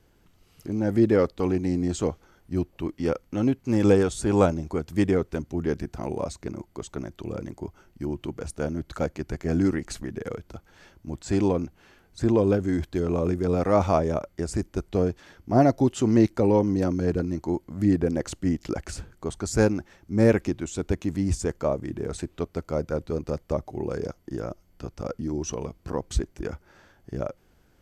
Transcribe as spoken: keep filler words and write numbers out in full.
Nämä videot oli niin iso juttu. Ja no nyt niillä ei ole sillä niin kuin, että videoiden budjetithan on laskenut, koska ne tulee niin kuin YouTubesta ja nyt kaikki tekee lyrics-videoita. Mutta silloin, silloin levyyhtiöillä oli vielä rahaa ja, ja sitten toi, mä aina kutsun Miikka Lommia meidän niin kuin viidenneksi Beatleksi, koska sen merkitys, se teki viisi sekaa video, sitten totta kai täytyy antaa Takulle ja, ja tota, Juusolle propsit ja, ja